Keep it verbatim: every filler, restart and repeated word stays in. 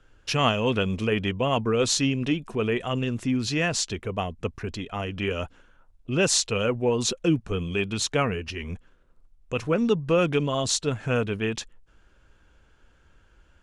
Child and Lady Barbara seemed equally unenthusiastic about the pretty idea. Leicester was openly discouraging. But when the burgomaster heard of it,